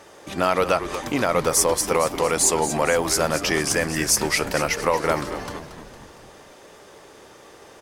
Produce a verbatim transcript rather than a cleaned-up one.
naroda i naroda sa ostrva Toresovog Moreuza, na čijoj zemlji slušate naš program.